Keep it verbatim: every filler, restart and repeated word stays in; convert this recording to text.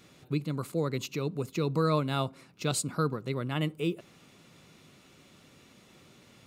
Week number four against Joe with Joe Burrow, now Justin Herbert. They were nine and eight.